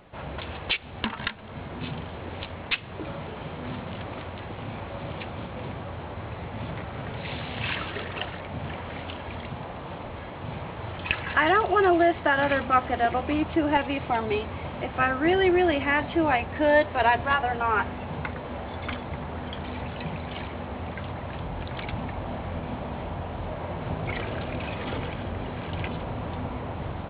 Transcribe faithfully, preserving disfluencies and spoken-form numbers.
I don't want to lift that other bucket. It'll be too heavy for me. If I really, really had to, I could, but I'd rather not.